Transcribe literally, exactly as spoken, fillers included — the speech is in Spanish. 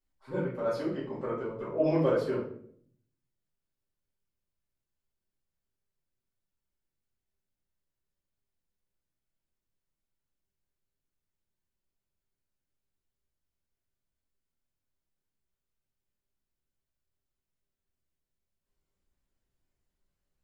una reparación que comprarte otro, o muy parecido.